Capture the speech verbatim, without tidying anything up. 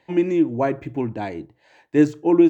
Many white people died. There's always